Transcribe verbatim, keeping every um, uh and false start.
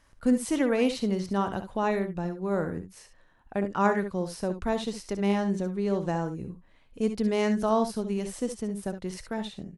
Consideration is not acquired by words. An article so precious demands a real value. It demands also the assistance of discretion.